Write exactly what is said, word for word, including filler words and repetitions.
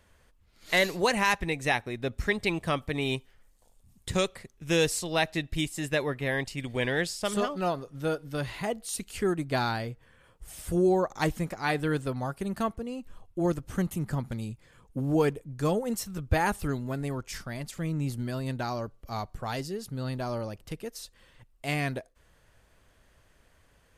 And what happened exactly? The printing company took the selected pieces that were guaranteed winners somehow? So, no, the, the head security guy for, I think, either the marketing company or the printing company would go into the bathroom when they were transferring these million dollar uh, prizes, million dollar like tickets, and